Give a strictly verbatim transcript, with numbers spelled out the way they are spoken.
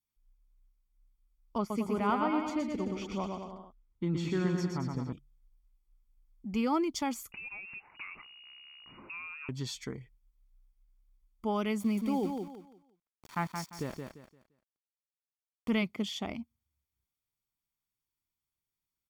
Osiguravajuće društvo. Insurance company. Dioničarski. Registry. Porezni dug. Tax debt. Prekršaj.